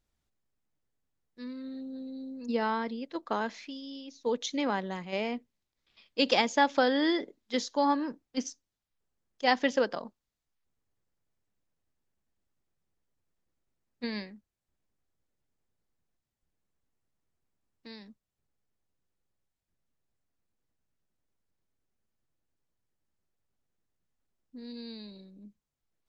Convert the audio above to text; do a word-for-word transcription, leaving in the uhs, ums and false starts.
हम्म, यार ये तो काफी सोचने वाला है। एक ऐसा फल जिसको हम इस क्या, फिर से बताओ। हम्म। हम्म। हम्म।